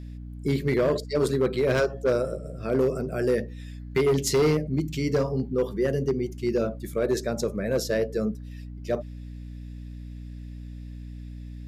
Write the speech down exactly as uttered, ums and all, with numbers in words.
Ich mich auch. Servus, lieber Gerhard. Uh, hallo an alle P L C-Mitglieder und noch werdende Mitglieder. Die Freude ist ganz auf meiner Seite und ich glaube,